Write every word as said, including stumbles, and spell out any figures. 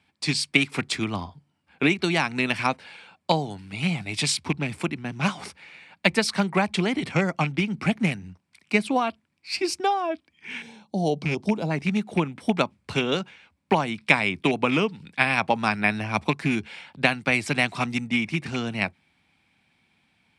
to speak for too long หรืออีกตัวอย่างหนึ่งนะครับ Oh man I just put my foot in my mouth I just congratulated her on being pregnant guess what she's not โอ้โหเผลอพูดอะไรที่ไม่ควรพูดแบบเผลอปล่อยไก่ตัวเบลิ่มอ่าประมาณนั้นนะครับก็คือดันไปแสดงความยินดีที่เธอเนี่ย